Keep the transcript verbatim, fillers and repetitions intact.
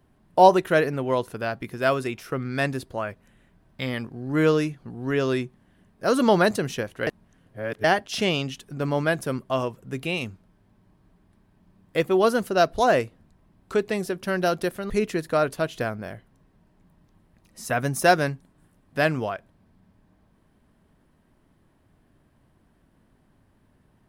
all the credit in the world for that, because that was a tremendous play. And really, really, that was a momentum shift, right? That changed the momentum of the game. If it wasn't for that play, could things have turned out differently? The Patriots got a touchdown there. seven seven. Then what?